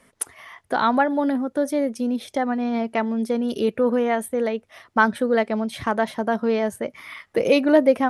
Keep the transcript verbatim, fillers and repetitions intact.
তো আমার মনে হতো যে জিনিসটা মানে কেমন জানি এঁটো হয়ে আছে লাইক মাংসগুলা কেমন সাদা, সাদা হয়ে আছে। তো এইগুলা দেখে